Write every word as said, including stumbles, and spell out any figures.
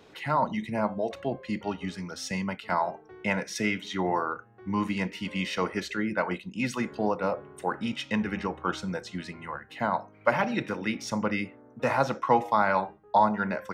account, you can have multiple people using the same account, and it saves your movie and T V show history. That way you can easily pull it up for each individual person that's using your account. But how do you delete somebody that has a profile on your Netflix